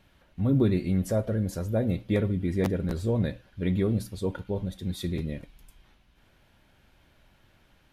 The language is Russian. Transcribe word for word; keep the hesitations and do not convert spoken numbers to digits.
Мы были инициаторами создания первой безъядерной зоны в регионе с высокой плотностью населения.